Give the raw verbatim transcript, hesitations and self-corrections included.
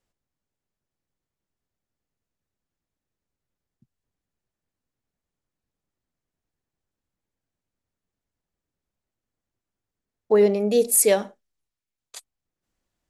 Vuoi un indizio?